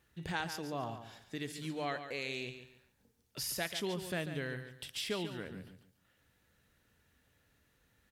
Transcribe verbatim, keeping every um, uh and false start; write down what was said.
pass a law that if you are a sexual offender to children,